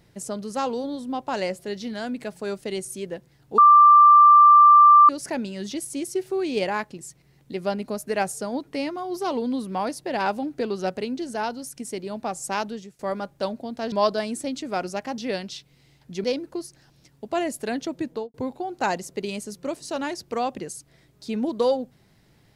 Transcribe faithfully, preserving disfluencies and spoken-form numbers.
atenção dos alunos, uma palestra dinâmica foi oferecida. Os caminhos de Sísifo e Heracles. Levando em consideração o tema, os alunos mal esperavam pelos aprendizados que seriam passados de forma tão contagiosa, de modo a incentivar os academiantes. De acadêmicos, o palestrante optou por contar experiências profissionais próprias, que mudou